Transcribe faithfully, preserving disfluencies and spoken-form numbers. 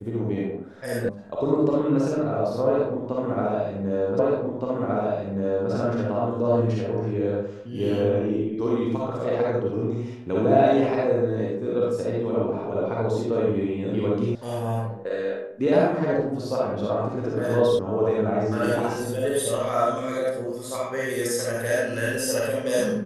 بيني وبينه. اكون مطمن مثلا على اسراري، اكون مطمن على ان مثلا اكون مطمن على ان مثلا مش هيطعني في ظهري، مش هيروح ي- ي- يقول يفكر في اي حاجه تضرني. لو لقى اي حاجه تقدر تساعدني، ولو ولو حاجه بسيطه ي- يوجهني. اه. آه، دي اهم حاجه تكون في الصاحب بصراحه، فكره الاخلاص، ان هو دايما عايز انا يحسن. بالنسبه لي بصراحه اهم حاجه تكون في صاحبي هي السلكان، لان السلكان بيعمل